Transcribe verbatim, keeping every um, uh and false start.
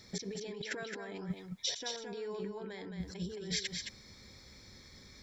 to begin trembling, showing the old woman that he was